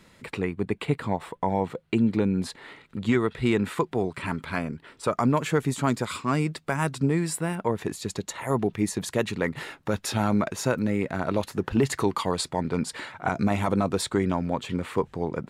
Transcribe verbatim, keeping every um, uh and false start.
with the kick-off of England's European football campaign. So I'm not sure if he's trying to hide bad news there or if it's just a terrible piece of scheduling, but um, certainly uh, a lot of the political correspondents uh, may have another screen on watching the football at